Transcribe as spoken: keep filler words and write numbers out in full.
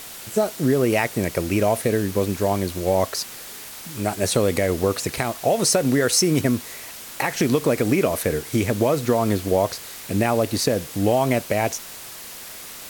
He's not really acting like a leadoff hitter. He wasn't drawing his walks. Not necessarily a guy who works the count. All of a sudden, we are seeing him actually look like a leadoff hitter. He was drawing his walks, and now, like you said, long at bats.